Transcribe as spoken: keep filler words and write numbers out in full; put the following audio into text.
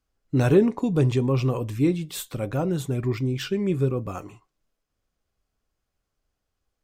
Na rynku będzie można odwiedzić stragany z najróżniejszymi wyrobami.